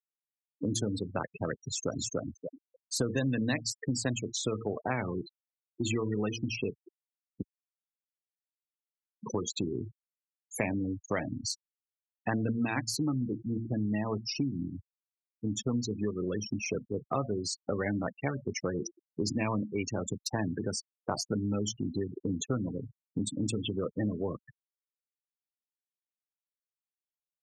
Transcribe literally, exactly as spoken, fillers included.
in terms of that character strength. strength. So then the next concentric circle out is your relationship close to you, family, friends. And the maximum that you can now achieve in terms of your relationship with others around that character trait is now an eight out of ten, because that's the most you did internally in, in terms of your inner work.